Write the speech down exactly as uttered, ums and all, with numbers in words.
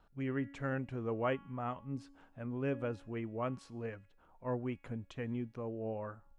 We return to the White Mountains and live as we once lived, or we continued the war.